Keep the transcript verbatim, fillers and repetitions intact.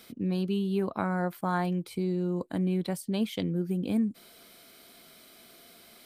Maybe you are flying to a new destination, moving in.